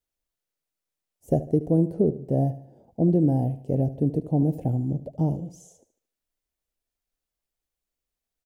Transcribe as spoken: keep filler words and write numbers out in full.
Sätt dig på en kudde om du märker att du inte kommer framåt alls.